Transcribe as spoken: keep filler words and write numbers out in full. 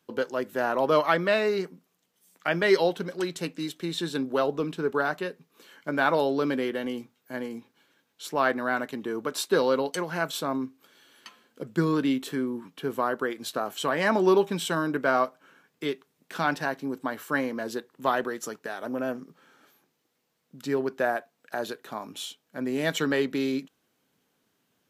a bit like that. Although I may, I may ultimately take these pieces and weld them to the bracket, and that'll eliminate any any sliding around I can do. But still, it'll it'll have some ability to to vibrate and stuff. So I am a little concerned about it contacting with my frame as it vibrates like that. I'm going to deal with that as it comes. And the answer may be